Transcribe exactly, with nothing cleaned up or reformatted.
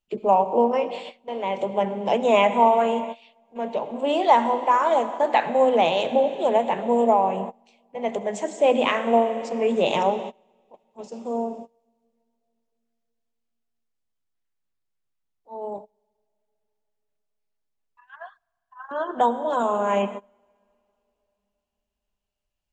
Đột ngột luôn ấy, nên là tụi mình ở nhà thôi. Mà trộm vía là hôm đó là tới tạnh mưa lẹ, bốn giờ đã tạnh mưa rồi. Nên là tụi mình xách xe đi ăn luôn, xong đi dạo Hồ Xuân Hương. Ồ, đó, đúng rồi.